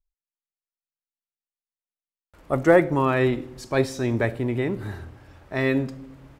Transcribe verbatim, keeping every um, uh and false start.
I've dragged my space scene back in again, and